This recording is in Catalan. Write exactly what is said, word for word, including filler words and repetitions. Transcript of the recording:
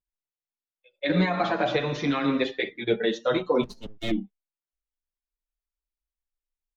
El terme ha passat a ser un sinònim despectiu de prehistòric o instintiu.